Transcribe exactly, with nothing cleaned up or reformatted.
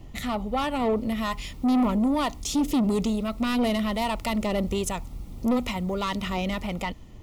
ค่ะเพราะว่าเรานะคะมีหมอนวดที่ฝีมือดีมากๆเลยนะคะได้รับการการันตีจากนวดแผนโบราณไทยนะแผนการ